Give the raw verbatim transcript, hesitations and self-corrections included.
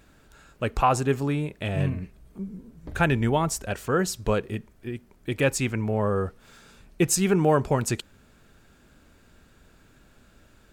like positively and mm. kind of nuanced at first, but it, it it gets even more. It's even more important to